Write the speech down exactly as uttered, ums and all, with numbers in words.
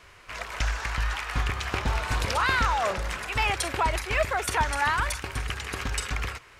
Wow! You made it through quite a few first time around.